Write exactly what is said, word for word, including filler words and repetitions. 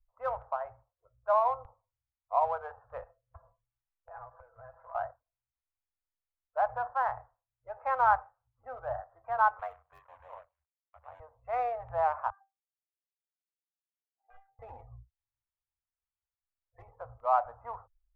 still fight with stones or with his fists. Channel says that's right. That's a fact. You cannot do that. You cannot make people do it. But when you change their heart, you see it. Peace of God that you